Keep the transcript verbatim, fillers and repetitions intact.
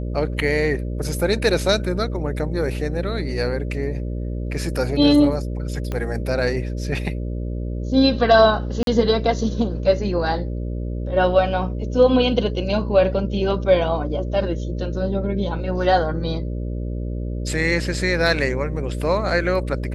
Ok, pues estaría interesante, ¿no? Como el cambio de género y a ver qué, qué situaciones Sí, nuevas puedes experimentar ahí. Sí. sí, pero sí, sería casi, casi igual. Pero bueno, estuvo muy entretenido jugar contigo, pero ya es tardecito, entonces yo creo que ya me voy a ir a dormir. Sí, sí, sí, dale, igual me gustó. Ahí luego platicamos.